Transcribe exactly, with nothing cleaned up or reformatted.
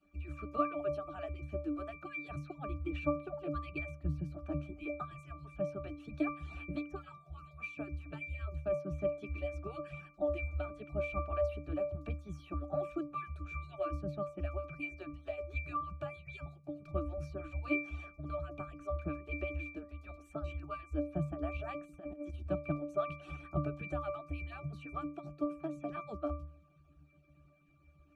Du football, on retiendra la défaite de Monaco hier soir en Ligue des Champions. Les Monégasques se sont inclinés un à zéro face au Benfica. Victoire en revanche du Bayern face au Celtic Glasgow. Rendez-vous mardi prochain pour la suite de la compétition. En football toujours, ce soir c'est la reprise de la Ligue Europa. Huit rencontres vont se jouer. On aura par exemple les Belges de l'Union Saint-Gilloise face à l'Ajax à dix-huit heures quarante-cinq. Un peu plus tard à vingt et une heures, on suivra Porto face à la Roma.